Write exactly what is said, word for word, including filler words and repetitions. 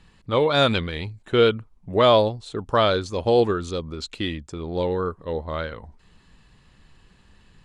No enemy could well surprise the holders of this key to the lower Ohio.